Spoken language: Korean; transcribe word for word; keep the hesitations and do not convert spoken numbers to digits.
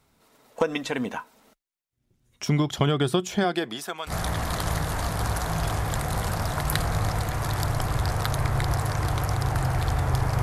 권민철입니다. 중국 전역에서 최악의 미세먼지.